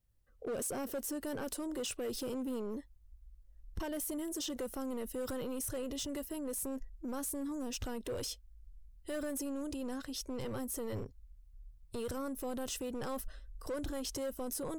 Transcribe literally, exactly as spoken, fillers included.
U S A verzögern Atomgespräche in Wien. Palästinensische Gefangene führen in israelischen Gefängnissen Massenhungerstreik durch. Hören Sie nun die Nachrichten im Einzelnen. Iran fordert Schweden auf, Grundrechte vorzuunterrichten.